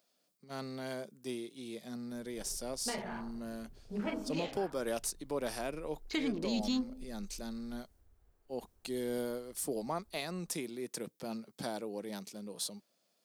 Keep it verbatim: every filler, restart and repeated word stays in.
Men det är en resa som, som har påbörjats i både herr och dam egentligen. Och får man en till i truppen per år egentligen då som